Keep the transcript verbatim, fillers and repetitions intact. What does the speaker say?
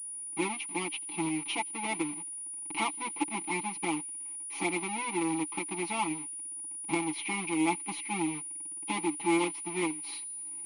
Ash watched Kenny check the webbing, count the equipment at his belt, set it immediately in the crook of his arm. Then the stranger left the stream, headed towards the woods.